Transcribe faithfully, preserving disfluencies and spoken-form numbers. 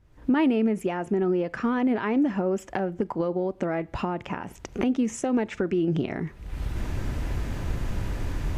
My name is Yasmin Aliyah Khan, and I'm the host of the Global Thread podcast. Thank you so much for being here.